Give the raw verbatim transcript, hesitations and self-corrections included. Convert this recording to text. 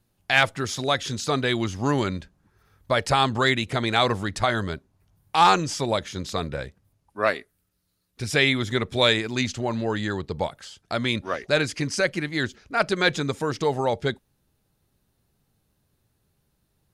after Selection Sunday was ruined by Tom Brady coming out of retirement on Selection Sunday. Right. To say he was going to play at least one more year with the Bucs. I mean, right. That is consecutive years, not to mention the first overall pick